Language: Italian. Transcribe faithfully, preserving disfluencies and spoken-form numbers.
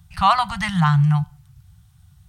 Psicologo dell'anno.